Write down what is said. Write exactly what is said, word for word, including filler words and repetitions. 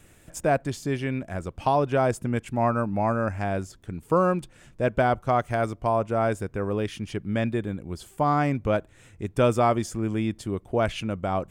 that decision, has apologized to Mitch Marner. Marner has confirmed that Babcock has apologized, that their relationship mended and it was fine, but it does obviously lead to a question about